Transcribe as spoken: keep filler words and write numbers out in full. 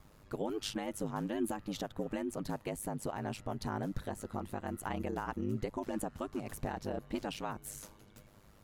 Grund, schnell zu handeln, sagt die Stadt Koblenz und hat gestern zu einer spontanen Pressekonferenz eingeladen. Der Koblenzer Brückenexperte Peter Schwarz.